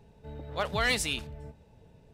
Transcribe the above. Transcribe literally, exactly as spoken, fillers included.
What? Where is he?